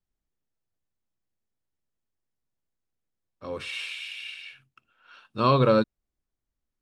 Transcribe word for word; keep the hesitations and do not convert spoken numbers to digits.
Ush. No, gracias.